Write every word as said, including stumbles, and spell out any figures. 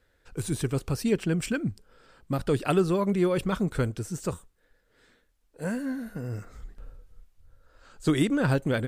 Es ist etwas passiert, schlimm, schlimm. Macht euch alle Sorgen, die ihr euch machen könnt. Das ist doch... Ah. Soeben erhalten wir eine